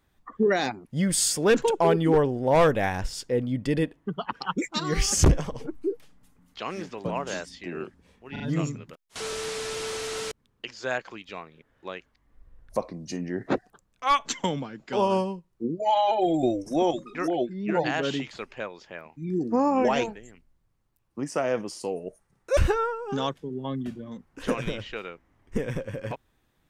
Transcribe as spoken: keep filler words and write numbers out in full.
crap. You slipped on your lard ass and you did it yourself. Johnny's the lard ass here. What are you, you talking about? Exactly, Johnny. Like, fucking ginger. Oh, oh my god. Whoa, whoa, whoa, your, whoa. Your whoa, ass buddy. cheeks are pale as hell. You oh, white. Damn. At least I have a soul. Not for long, you don't. Johnny, shut up.